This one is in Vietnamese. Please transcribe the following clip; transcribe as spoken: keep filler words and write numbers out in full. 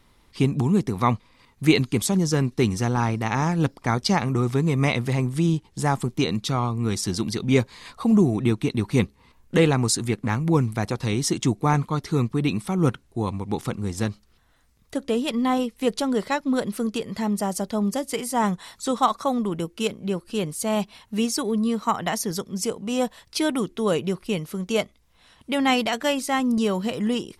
khiến bốn người tử vong. Viện Kiểm soát Nhân dân tỉnh Gia Lai đã lập cáo trạng đối với người mẹ về hành vi giao phương tiện cho người sử dụng rượu bia, không đủ điều kiện điều khiển. Đây là một sự việc đáng buồn và cho thấy sự chủ quan coi thường quy định pháp luật của một bộ phận người dân. Thực tế hiện nay, việc cho người khác mượn phương tiện tham gia giao thông rất dễ dàng dù họ không đủ điều kiện điều khiển xe, ví dụ như họ đã sử dụng rượu bia, chưa đủ tuổi điều khiển phương tiện. Điều này đã gây ra nhiều hệ lụy